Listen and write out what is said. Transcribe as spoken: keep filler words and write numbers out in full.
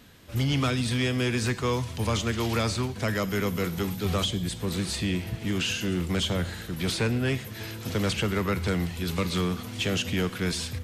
Minimalizujemy ryzyko poważnego urazu, tak aby Robert był do naszej dyspozycji już w meczach wiosennych. Natomiast przed Robertem jest bardzo ciężki okres